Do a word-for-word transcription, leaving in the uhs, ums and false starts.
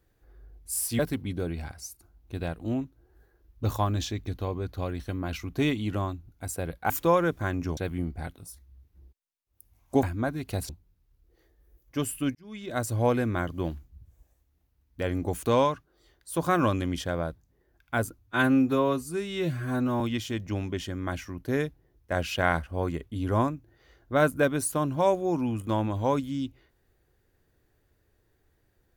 سیرت بیداری هست که در اون به خوانش کتاب تاریخ مشروطه ایران اثر افطار پنجم شوی می‌پردازیم. گفت احمد کسی جستجویی از حال مردم. در این گفتار سخن رانده می شود از اندازه حنایش جنبش مشروطه در شهرهای ایران و از دبستان‌ها و روزنامه‌هایی